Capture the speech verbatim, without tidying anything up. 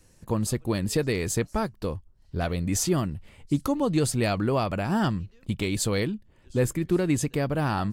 consecuencia de ese pacto, la bendición. ¿Y cómo Dios le habló a Abraham? ¿Y qué hizo él? La Escritura dice que Abraham